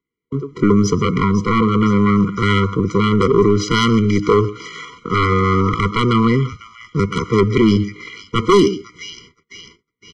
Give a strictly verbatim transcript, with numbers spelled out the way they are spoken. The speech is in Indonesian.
belum sempat nonton karena memang uh, kebetulan ada urusan gitu, uh, apa namanya, uh, Kak Febri. Tapi